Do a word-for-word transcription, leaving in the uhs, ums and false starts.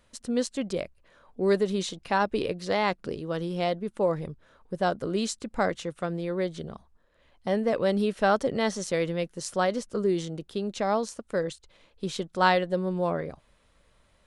to Mister Dick were that he should copy exactly what he had before him without the least departure from the original, and that when he felt it necessary to make the slightest allusion to King Charles the First, he should fly to the memorial.